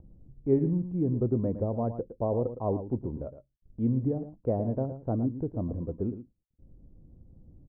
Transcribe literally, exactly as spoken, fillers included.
എഴുന്നൂറ്റി എൺപത് megawatt power ഔട്ട്പുട്ടുണ്ട് India Canada സംയുക്ത സംരംഭത്തിൽ.